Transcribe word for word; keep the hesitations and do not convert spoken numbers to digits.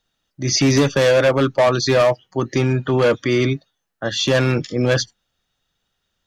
This is a favorable policy of Putin to appeal Russian investment.